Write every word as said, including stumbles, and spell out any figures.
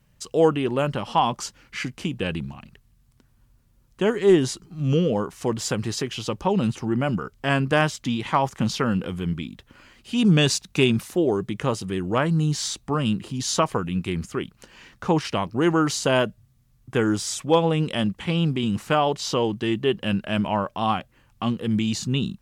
or the Atlanta Hawks should keep that in mind. There is more for the seventy-sixers opponents to remember, and that's the health concern of Embiid. He missed Game four because of a right knee sprain he suffered in Game three. Coach Doc Rivers said there's swelling and pain being felt, so they did an M R I on Embiid's knee.